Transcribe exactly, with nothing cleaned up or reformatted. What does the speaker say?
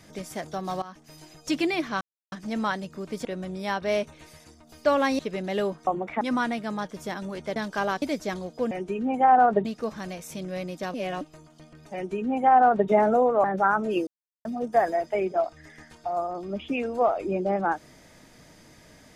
တင်ဆက်သွားမှာပါဒီကနေ့ဟာမြန်မာနေကူတကြွမမြင်ရပဲတော်လိုင်းဖြစ်ပေမဲ့လို့မြန်မာနိုင်ငံမှာတကြံအငွေအတန်းကာလဖြစ်တဲ့ကြံကိုကိုဒီနေ့ကတော့ဒီကိုဟာနဲ့ဆင်နွှဲနေကြခဲ့တော့ဒီနေ့ကတော့တကြံလို့တော့စားမိဘူးအငွေတက်လည်းတိတ်တော့မရှိဘူးပေါ့ရင်ထဲမှာ